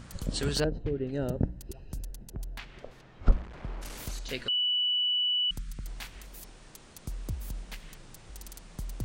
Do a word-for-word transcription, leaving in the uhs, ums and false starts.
So as that's loading up, let's take a